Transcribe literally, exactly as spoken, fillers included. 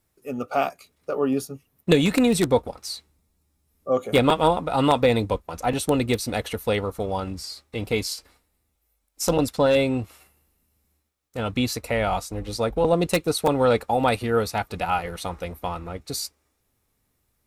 in the pack that we're using? No, you can use your book ones. Okay. Yeah, I'm not, I'm not banning book ones. I just want to give some extra flavorful ones in case someone's playing, you know, Beasts of Chaos, and they're just like, well, let me take this one where like all my heroes have to die or something fun. Like, just